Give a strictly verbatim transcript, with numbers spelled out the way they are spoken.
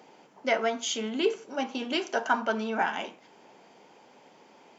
that when she leave when he leave the company right